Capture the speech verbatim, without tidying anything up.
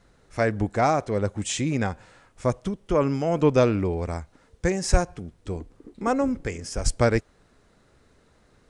Fa il bucato e la cucina, fa tutto al modo d'allora, pensa a tutto, ma non pensa a sparecchiare.